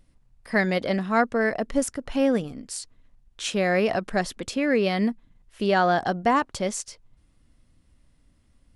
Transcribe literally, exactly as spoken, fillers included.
Kermit and Harper Episcopalians, Cherry a Presbyterian, Fiala a Baptist,